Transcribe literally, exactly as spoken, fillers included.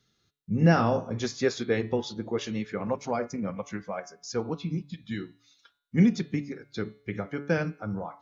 Now, just yesterday, I posted the question, if you are not writing, you're not revising. So what you need to do, you need to pick, to pick up your pen and write.